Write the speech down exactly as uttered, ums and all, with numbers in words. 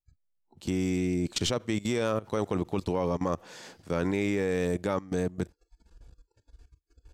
כי כששאפי הגיע, קודם כל בכל תורה רמה, ואני גם